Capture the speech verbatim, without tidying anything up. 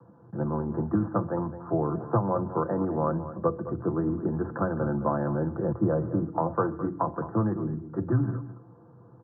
And then when you can do something for someone, for anyone, but particularly in this kind of an environment, and T I C offers the opportunity to do so.